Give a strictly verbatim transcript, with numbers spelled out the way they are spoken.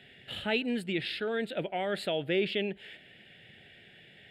heightens the assurance of our salvation